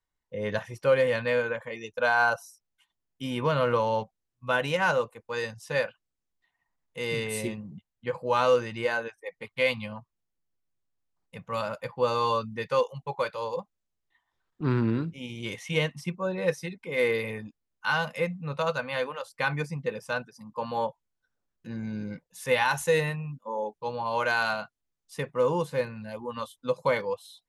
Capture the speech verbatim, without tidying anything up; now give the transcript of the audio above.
eh, las historias y anécdotas que hay detrás y bueno, lo variado que pueden ser. Eh, Sí, yo he jugado, diría, desde pequeño, he, proba- he jugado de todo, un poco de todo ujú, y sí, en- sí podría decir que ha- he notado también algunos cambios interesantes en cómo mm, se hacen o cómo ahora se producen algunos los juegos.